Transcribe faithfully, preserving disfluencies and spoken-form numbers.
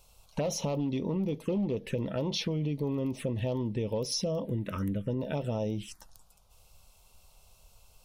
Das haben die unbegründeten Anschuldigungen von Herrn De Rossa und anderen erreicht.